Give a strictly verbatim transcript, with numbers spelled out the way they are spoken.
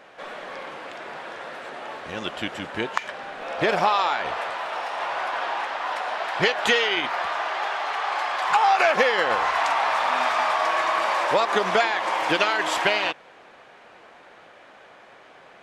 And the two two pitch. Hit high. Hit deep. Out of here. Welcome back, Denard Span.